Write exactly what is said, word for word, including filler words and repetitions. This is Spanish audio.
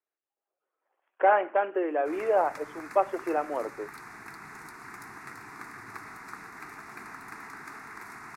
Cada instante de la vida es un paso hacia la muerte.